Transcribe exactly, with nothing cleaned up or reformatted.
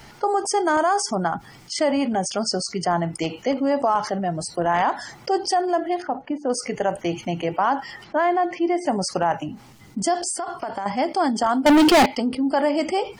तो मुझसे नाराज होना। शरीर नजरों से उसकी जानिब देखते हुए वो आखिर में मुस्कुराया तो चंद लम्हे खफकी से उसकी तरफ देखने के बाद रायना धीरे से मुस्कुरा दी। जब सब पता है तो अनजान बनने की एक्टिंग क्यों कर रहे थे?